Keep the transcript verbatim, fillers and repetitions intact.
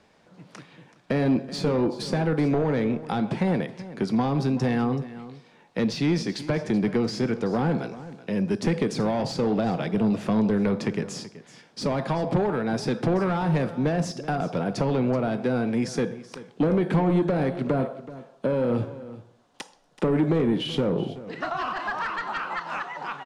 And so Saturday morning, I'm panicked because Mom's in town and she's expecting to go sit at the Ryman. And the tickets are all sold out. I get on the phone, there are no tickets. So I called Porter and I said, Porter, I have messed up. And I told him what I'd done. He said, let me call you back in about uh, thirty minutes or so.